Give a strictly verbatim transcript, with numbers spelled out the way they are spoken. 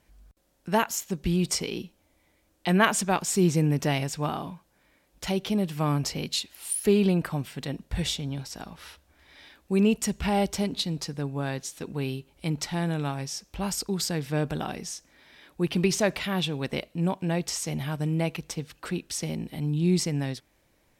That's the beauty. And that's about seizing the day as well. Taking advantage, feeling confident, pushing yourself. We need to pay attention to the words that we internalise, plus also verbalise. We can be so casual with it, not noticing how the negative creeps in and using those.